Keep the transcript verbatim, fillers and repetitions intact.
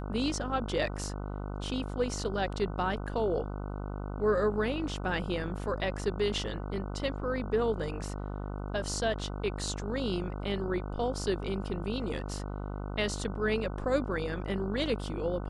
These objects, chiefly selected by Cole, were arranged by him for exhibition in temporary buildings of such extreme and repulsive inconvenience as to bring opprobrium and ridicule